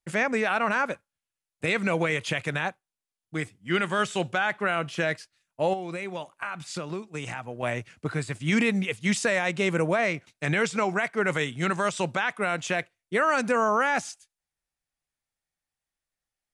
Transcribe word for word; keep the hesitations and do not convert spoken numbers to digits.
family, I don't have it. They have no way of checking that. With universal background checks, oh, they will absolutely have a way, because if you didn't, if you say I gave it away and there's no record of a universal background check, you're under arrest.